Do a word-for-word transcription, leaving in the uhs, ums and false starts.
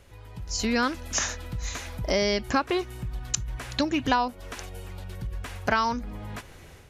Cyan. äh, Purple. Dunkelblau. Braun.